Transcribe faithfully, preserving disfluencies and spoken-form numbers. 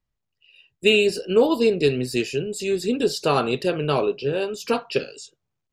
These North Indian musicians use Hindustani terminology and structures.